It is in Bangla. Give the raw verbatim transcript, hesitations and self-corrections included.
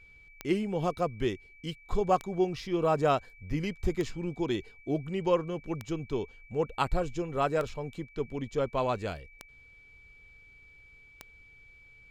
এই মহাকাব্যে ঈক্ষ্বাকুবংশীয় রাজা দিলীপ থেকে শুরু করে অগ্নিবর্ণ পর্যন্ত মোট আঠাশ জন রাজার সংক্ষিপ্ত পরিচয় পাওয়া যায়।